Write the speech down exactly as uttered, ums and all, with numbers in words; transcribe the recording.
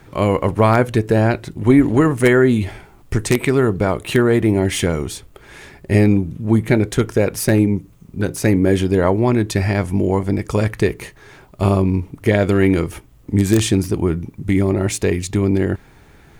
uh, arrived at that. We, we're very particular about curating our shows, and we kind of took that same that same measure there. I wanted to have more of an eclectic um, gathering of musicians that would be on our stage doing their